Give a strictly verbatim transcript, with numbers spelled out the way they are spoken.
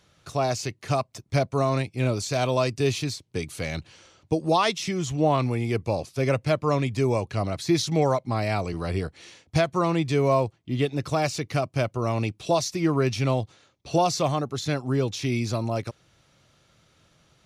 Classic cupped pepperoni, you know, the satellite dishes. Big fan. But why choose one when you get both? They got a pepperoni duo coming up. See, this is more up my alley right here. Pepperoni duo, you're getting the classic cup pepperoni, plus the original, plus one hundred percent real cheese, unlike